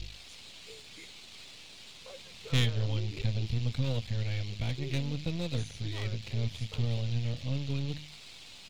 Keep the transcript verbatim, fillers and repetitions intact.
Hey everyone, Kevin P. McAuliffe here, and I am back again with another Creative Cow tutorial, and in our ongoing look